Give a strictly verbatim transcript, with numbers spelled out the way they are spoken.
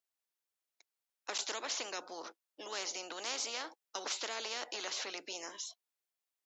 Es troba a Singapur, l'oest d'Indonèsia, Austràlia i les Filipines.